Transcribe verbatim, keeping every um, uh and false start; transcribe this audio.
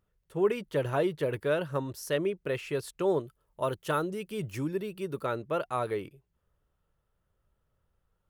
थोड़ी चढ़ाई चढ़कर हम सेमी प्रेशियस स्टोन, और चांदी की ज्यूलरी की दुकान पर आ गई